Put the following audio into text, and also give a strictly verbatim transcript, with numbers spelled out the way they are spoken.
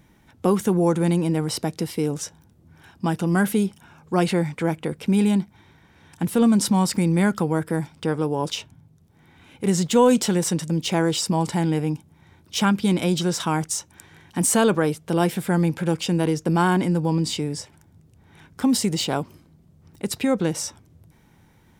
both award-winning in their respective fields. Michael Murphy, writer, director, chameleon, and film and small screen miracle worker, Dervla Walsh. It is a joy to listen to them cherish small-town living, champion ageless hearts, and celebrate the life-affirming production that is The Man in the Woman's Shoes. Come see the show. It's pure bliss.